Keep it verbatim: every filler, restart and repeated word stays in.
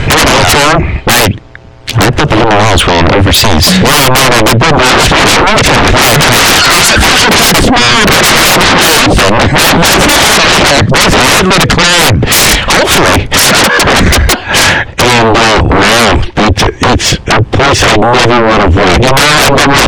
Right. I thought the little miles were overseas. Well, no, no, we did that. Hopefully. And, uh, wow, it's, it's a place I never would have went. You know, I never